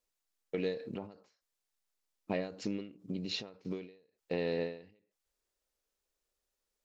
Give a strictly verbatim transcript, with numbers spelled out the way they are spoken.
Böyle rahat hayatımın gidişatı böyle e,